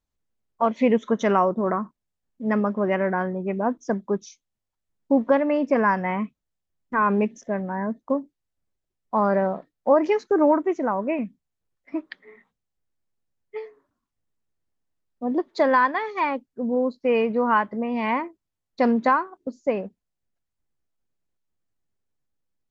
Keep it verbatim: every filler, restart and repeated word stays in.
और फिर उसको चलाओ थोड़ा, नमक वगैरह डालने के बाद सब कुछ। कुकर में ही चलाना है। हाँ, मिक्स करना है उसको। और और क्या, उसको रोड पे चलाओगे? मतलब चलाना है वो उससे, जो हाथ में है चमचा, उससे।